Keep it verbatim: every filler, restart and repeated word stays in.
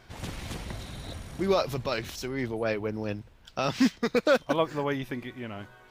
We work for both, so either way, win-win. Um, I like the way you think it, you know.